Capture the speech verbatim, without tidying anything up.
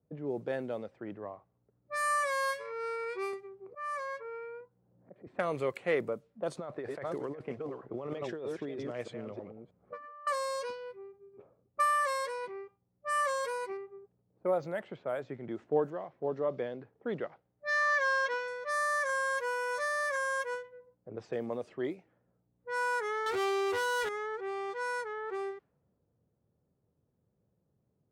Gradual bend on the three draw. Actually sounds okay, but that's not the effect that we're looking for. We want to make sure the three is nice and normal. So as an exercise, you can do four draw, four draw bend, three draw. And the same on the three.